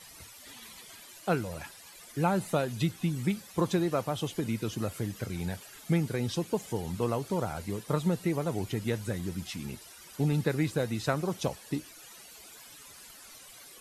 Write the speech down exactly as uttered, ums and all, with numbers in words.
Allora, l'Alfa G T V procedeva a passo spedito sulla Feltrina, mentre in sottofondo l'autoradio trasmetteva la voce di Azeglio Vicini. Un'intervista di Sandro Ciotti